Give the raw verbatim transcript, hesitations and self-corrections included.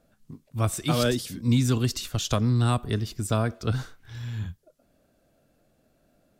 Was ich, ich nie so richtig verstanden habe, ehrlich gesagt,